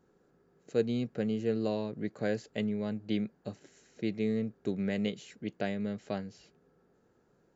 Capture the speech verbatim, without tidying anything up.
further Indonesian law requires anyone deemed A fiduciary to manage retirement funds